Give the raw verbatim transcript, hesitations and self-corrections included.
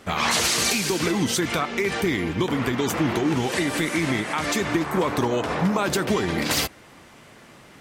Y W Z E T noventa y dos punto uno F M H D cuatro Mayagüez.